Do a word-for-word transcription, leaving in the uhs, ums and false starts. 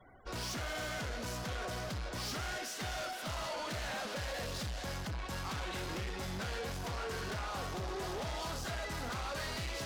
Schönste, schönste Frau der Welt. Ein Himmel voller Rosen habe ich